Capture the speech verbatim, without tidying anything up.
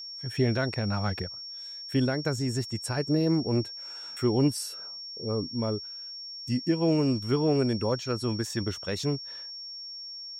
Vielen Dank, Herr Nawalke. Vielen Dank, dass Sie sich die Zeit nehmen und für uns äh, mal die Irrungen und Wirrungen in Deutschland so ein bisschen besprechen.